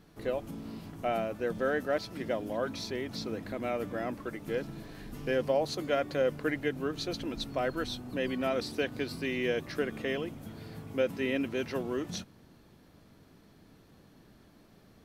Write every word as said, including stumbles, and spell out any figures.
Kill. Uh, they're very aggressive. You got large seeds, so they come out of the ground pretty good. They have also got a pretty good root system. It's fibrous, maybe not as thick as the uh, triticale, but the individual roots